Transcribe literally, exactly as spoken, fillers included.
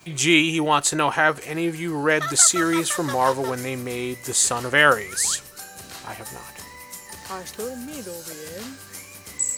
G, he wants to know, have any of you read the series from Marvel when they made The Son of Ares? I have not. Ah, estoy dormido, bien.